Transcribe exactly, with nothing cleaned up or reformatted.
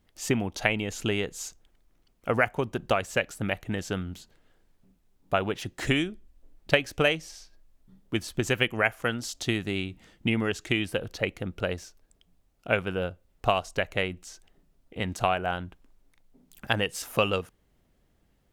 simultaneously. It's a record that dissects the mechanisms by which a coup takes place, with specific reference to the numerous coups that have taken place over the past decades in Thailand. And it's full of